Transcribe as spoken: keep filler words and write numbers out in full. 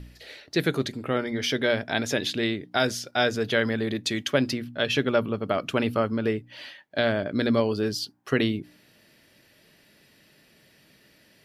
difficulty controlling your sugar, and essentially, as as uh, Jeremy alluded to, twenty a sugar level of about twenty-five milli uh, millimoles is pretty